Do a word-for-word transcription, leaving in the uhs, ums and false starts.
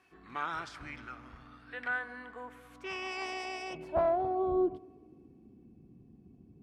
My sweet Lord. به من گفتی تو